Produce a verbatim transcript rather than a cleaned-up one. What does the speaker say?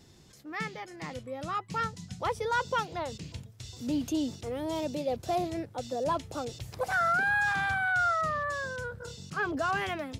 Man, that another be a love punk. What's your love punk then? D T, and I'm gonna be the president of the love punks. I'm going, man.